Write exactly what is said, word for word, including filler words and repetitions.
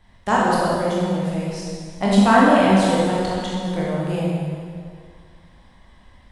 That was what Bridget Julia faced, and she finally answered it by touching the girl again.